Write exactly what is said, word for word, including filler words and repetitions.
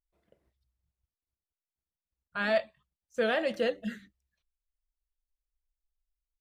Ouais. C'est vrai, lequel?